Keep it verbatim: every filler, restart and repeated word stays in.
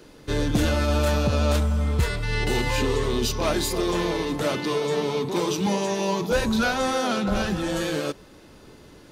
Όποιος πάει στον κάτω κόσμο δεν ξαναγεί.